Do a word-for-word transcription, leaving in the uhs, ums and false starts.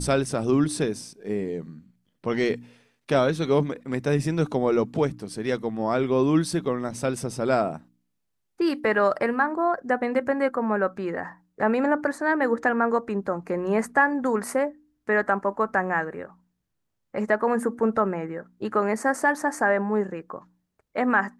salsas dulces, eh, porque, claro, eso que vos me, me estás diciendo es como lo opuesto, sería como algo dulce con una salsa salada. Sí, pero el mango también depende de cómo lo pidas. A mí en lo personal me gusta el mango pintón, que ni es tan dulce, pero tampoco tan agrio. Está como en su punto medio. Y con esa salsa sabe muy rico. Es más,